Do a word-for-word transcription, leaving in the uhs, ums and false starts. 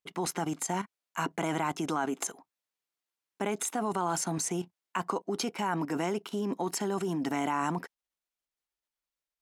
postaviť sa a prevrátiť lavicu. Predstavovala som si, ako utekám k veľkým oceľovým dverám,